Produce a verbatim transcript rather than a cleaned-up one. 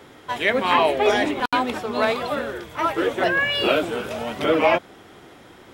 Jim Hall. Let's move on.